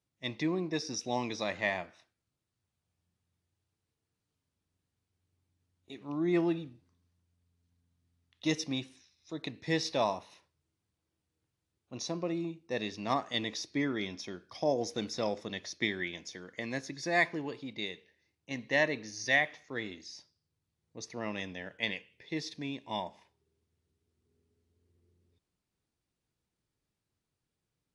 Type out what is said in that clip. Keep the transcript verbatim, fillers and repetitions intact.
and doing this as long as I have, it really gets me freaking pissed off when somebody that is not an experiencer calls themselves an experiencer, and that's exactly what he did. And that exact phrase was thrown in there, and it pissed me off.